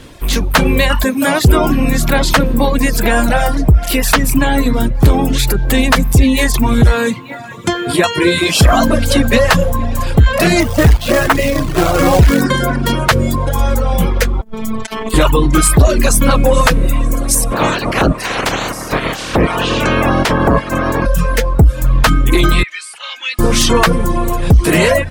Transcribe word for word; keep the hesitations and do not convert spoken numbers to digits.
Чукометы в наш дом, не страшно будет сгорать, если знаю о том, что ты ведь и есть мой рай. Я приезжал бы к тебе тысячами дорог, я был бы столько с тобой, сколько ты раз и невесомой душой трепет.